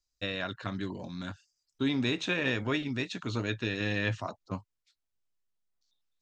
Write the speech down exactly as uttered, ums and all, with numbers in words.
e al cambio gomme. Tu invece, voi invece cosa avete fatto?